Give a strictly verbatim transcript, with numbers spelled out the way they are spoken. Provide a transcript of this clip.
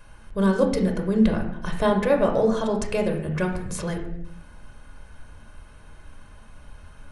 When I looked in at the window, I found Drebber all huddled together in a drunken sleep.